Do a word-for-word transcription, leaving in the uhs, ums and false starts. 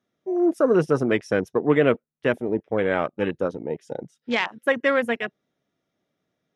mm, some of this doesn't make sense, but we're gonna definitely point out that it doesn't make sense. Yeah, it's like there was like a